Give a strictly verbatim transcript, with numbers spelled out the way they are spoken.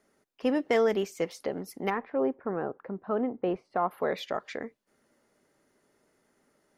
Capability systems naturally promote component-based software structure.